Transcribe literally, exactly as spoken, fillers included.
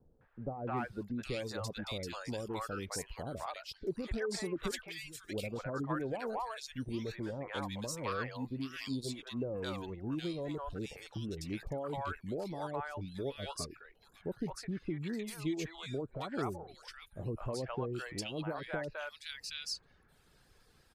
dive, dive into the details and help you find smarter financial products. If you're paying for vacations with whatever card is in your wallet, you could be missing out on miles you didn't even know you were leaving on the table. Either a new card with more miles and more upgrades. What could future you do with more travel rewards? A hotel upgrade, lounge access,